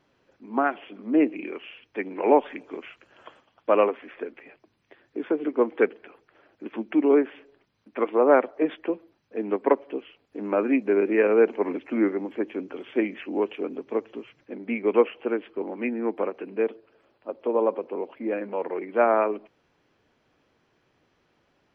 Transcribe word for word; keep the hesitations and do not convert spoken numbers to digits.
más medios tecnológicos para la asistencia. Ese es el concepto. El futuro es trasladar esto, endoproctos. En Madrid debería haber, por el estudio que hemos hecho, entre seis u ocho endoproctos. En Vigo, dos, tres como mínimo, para atender a toda la patología hemorroidal.